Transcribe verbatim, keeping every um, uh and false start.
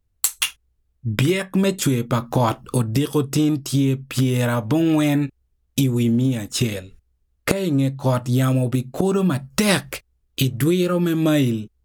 Byek me cwe pa kot odiko tin tye pyera bongwen I wi mia acel. Ka inge kot yamo bikodo matek idwiro me mail